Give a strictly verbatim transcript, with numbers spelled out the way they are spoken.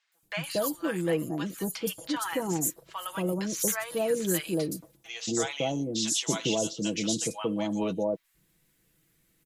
Basal loaming was the tick giants following Australia's lead. The Australian situation is an interesting one whereby